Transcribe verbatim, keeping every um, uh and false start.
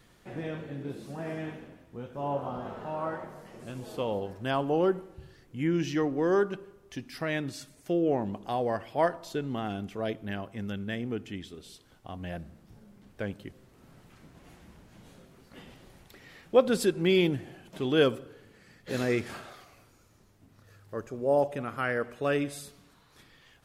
Them in this land with all my heart and soul. Now, Lord, use your word to transform our hearts and minds right now in the name of Jesus. Amen. Thank you. What does it mean to live in a, or to walk in a higher place?